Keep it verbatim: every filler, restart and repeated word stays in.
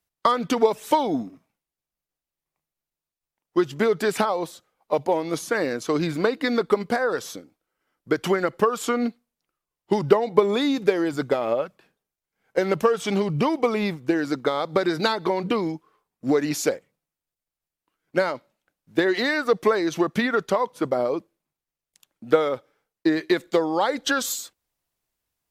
unto a fool, which built his house upon the sand. So he's making the comparison between a person who don't believe there is a God and the person who do believe there is a God, but is not going to do what he say. Now, there is a place where Peter talks about the if the righteous